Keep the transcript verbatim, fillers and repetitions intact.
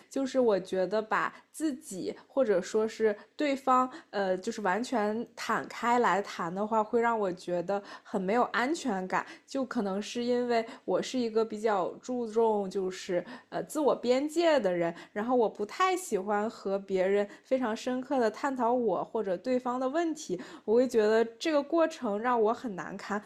就是我觉得把自己或者说是对方呃，就是完全坦开来谈的话，会让我觉得很没有安全感。就可能是因为我是一个比较注重就是呃自我边界的人，然后我不太喜欢和别人非常深刻的探讨我或者对方的问题，我会觉得这个过程让我很难堪。